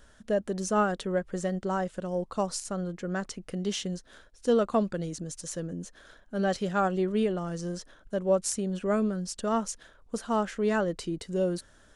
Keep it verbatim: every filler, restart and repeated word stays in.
that the desire to represent life at all costs under dramatic conditions still accompanies Mister Simmons, and that he hardly realizes that what seems romance to us was harsh reality to those